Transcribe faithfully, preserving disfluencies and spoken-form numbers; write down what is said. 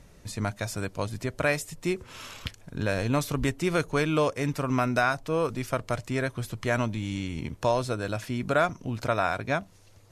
insieme a Cassa Depositi e Prestiti. Il nostro obiettivo è quello, entro il mandato, di far partire questo piano di posa della fibra ultralarga,